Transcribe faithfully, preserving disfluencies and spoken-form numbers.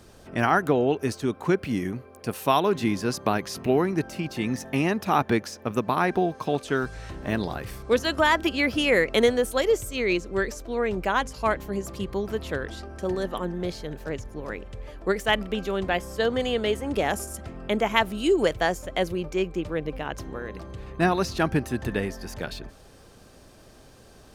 And our goal is to equip you to follow Jesus by exploring the teachings and topics of the Bible, culture, and life. We're so glad that you're here. And in this latest series, we're exploring God's heart for his people, the church, to live on mission for his glory. We're excited to be joined by so many amazing guests and to have you with us as we dig deeper into God's Word. Now let's jump into today's discussion.